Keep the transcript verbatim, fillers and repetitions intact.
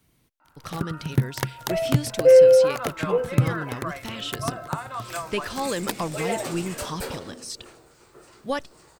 Commentators refuse to associate the Trump phenomena with fascism. They call him a right-wing populist. What